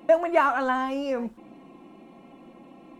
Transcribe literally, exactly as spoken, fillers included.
เรื่องมันยาวอะไร